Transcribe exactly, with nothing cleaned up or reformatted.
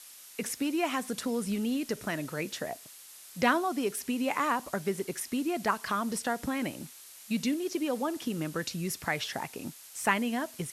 Expedia has the tools you need to plan a great trip. Download the Expedia app or visit Expedia dot com to start planning. You do need to be a One Key member to use price tracking. Signing up is